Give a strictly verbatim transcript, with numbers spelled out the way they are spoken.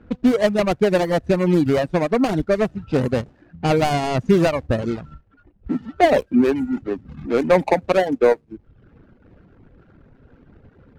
e andiamo a chiedere a Graziano Emilia, insomma, domani cosa succede alla Sisa Rotella? Beh, non comprendo